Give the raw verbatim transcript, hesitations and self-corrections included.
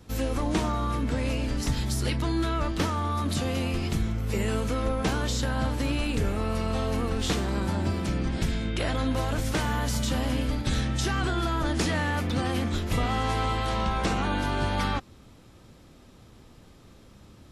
Feel the warm breeze, sleep under a palm tree. Feel the rush of the ocean. Get on board a fast train, travel on a jet plane far